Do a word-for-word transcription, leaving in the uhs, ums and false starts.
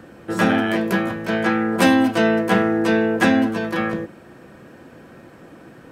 Snag.